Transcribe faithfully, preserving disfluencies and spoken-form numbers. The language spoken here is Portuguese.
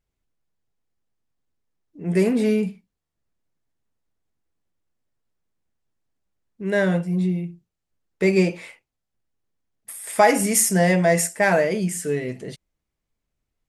Entendi. Não, entendi. Peguei. Faz isso, né? Mas, cara, é isso. É,